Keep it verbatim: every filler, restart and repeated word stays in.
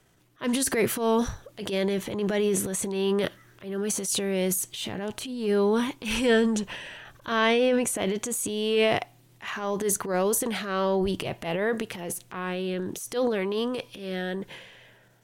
I'm just grateful. Again, if anybody is listening, I know my sister is. Shout out to you. And I am excited to see how this grows and how we get better, because I am still learning, and